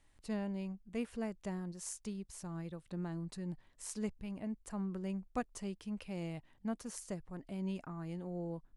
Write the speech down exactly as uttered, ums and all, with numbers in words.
Turning, they fled down the steep side of the mountain, slipping and tumbling, but taking care not to step on any iron ore.